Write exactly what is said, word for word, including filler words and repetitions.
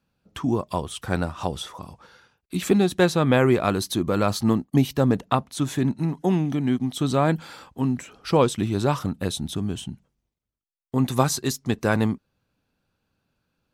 Tour aus keine Hausfrau. Ich finde es besser, Mary alles zu überlassen und mich damit abzufinden, ungenügend zu sein und scheußliche Sachen essen zu müssen. »Und was ist mit deinem